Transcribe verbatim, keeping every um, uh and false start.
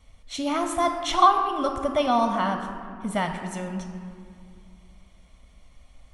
"She has that charming look that they all have," his aunt resumed.